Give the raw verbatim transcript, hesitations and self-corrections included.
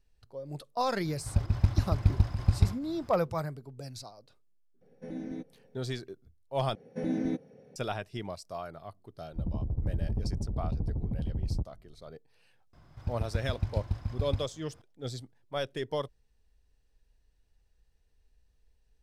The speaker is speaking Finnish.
mutta arjessa ihan tyyppi. Siis niin paljon parempi kuin bensa-auto. No siis onhan, sä lähet himasta aina, akku täynnä vaan menee ja sit sä pääset joku neljä viisisataa kilsaa, niin onhan se helppo. Mutta on tossa just, no siis mä ajettiin Port